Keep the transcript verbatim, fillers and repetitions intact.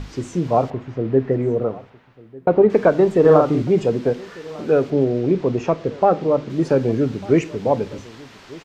excesiv arcul și să-l deteriorăm. Datorită cadenței relativ mici, adică cu un lipo de șapte patru ar trebui să aibă în jur de doisprezece boabe.